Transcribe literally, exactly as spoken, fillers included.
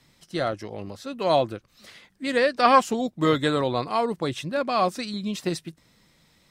ihtiyacı olması doğaldır. Bir de daha soğuk bölgeler olan Avrupa için de bazı ilginç tespit